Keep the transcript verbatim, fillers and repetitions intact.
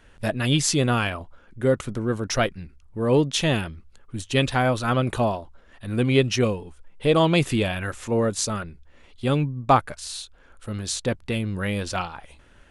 that Nyseian isle, girt with the river Triton, where old Cham, whose Gentiles Ammon call, and Lymian Jove, hid Almathea and her florid son, young Bacchus, from his stepdame Rhea's eye.